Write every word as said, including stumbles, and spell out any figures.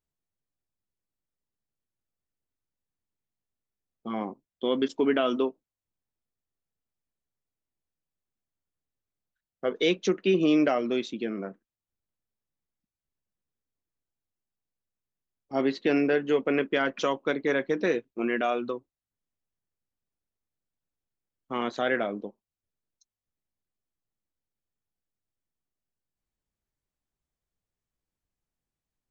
हाँ, तो अब इसको भी डाल दो। अब एक चुटकी हींग डाल दो इसी के अंदर। अब इसके अंदर जो अपन ने प्याज चॉप करके रखे थे उन्हें डाल दो। हाँ, सारे डाल दो।